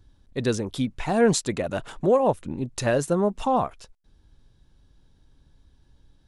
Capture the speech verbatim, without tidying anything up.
It doesn't keep parents together. More often, it tears them apart.